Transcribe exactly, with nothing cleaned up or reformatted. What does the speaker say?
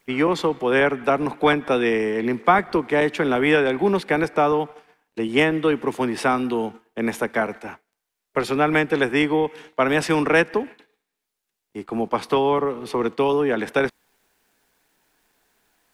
maravilloso poder darnos cuenta del impacto que ha hecho en la vida de algunos que han estado leyendo y profundizando en esta carta. Personalmente les digo, para mí ha sido un reto, y como pastor sobre todo, y al estar